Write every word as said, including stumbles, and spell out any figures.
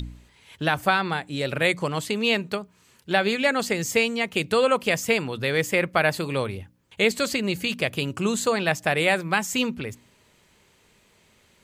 la fama y el reconocimiento, la Biblia nos enseña que todo lo que hacemos debe ser para su gloria. Esto significa que incluso en las tareas más simples,